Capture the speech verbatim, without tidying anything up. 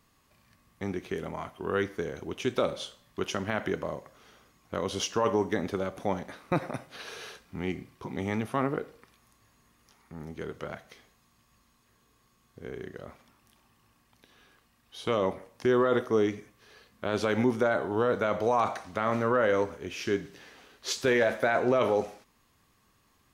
indicator mark right there, which it does, which I'm happy about. That was a struggle getting to that point. Let me put my hand in front of it and get it back. There you go. So theoretically, as I move that that block down the rail, it should stay at that level